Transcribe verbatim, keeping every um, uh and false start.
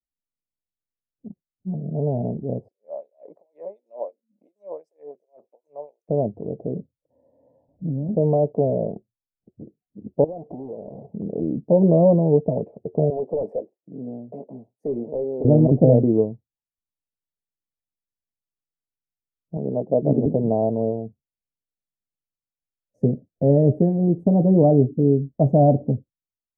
Bueno, ya sé, ahí como que, ay, no, Disney por ese tema pop no me gusta tanto, ¿cachai? Ya. Soy más como pop antiguo. El pop nuevo no me gusta mucho, es como muy comercial. Ya. Sí, muy, muy Totalmente. genérico. Como que no tratan de hacer nada nuevo. Sí, eh, sí, suena todo igual, sí, pasa harto.